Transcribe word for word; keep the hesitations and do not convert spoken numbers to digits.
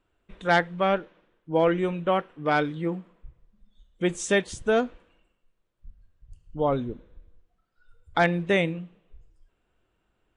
track bar volume dot value, which sets the volume, and then